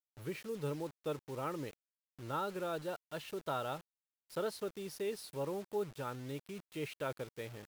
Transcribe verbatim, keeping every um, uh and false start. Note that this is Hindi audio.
विष्णुधर्मोत्तर पुराण में नाग राजा अश्वतारा सरस्वती से स्वरों को जानने की चेष्टा करते हैं।